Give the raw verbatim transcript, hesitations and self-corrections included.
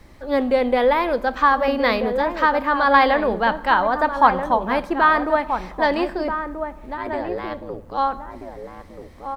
เงินเดือนเดือนแรกหนูจะพาไปไหนหนูจะพาไปทำอะไรแล้วหนูแบบกะว่าจะผ่อนของให้ที่บ้านด้วยแล้วนี่คือได้เดือนแรกหนูก็